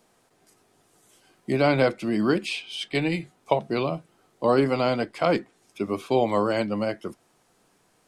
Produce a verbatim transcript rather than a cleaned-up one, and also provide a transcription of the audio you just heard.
You don't have to be rich, skinny, popular, or even own a cape to perform a random act of